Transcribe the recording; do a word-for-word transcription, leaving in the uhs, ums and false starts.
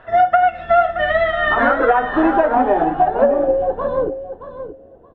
আমরা তো রাজপুরীতে ছিলেন।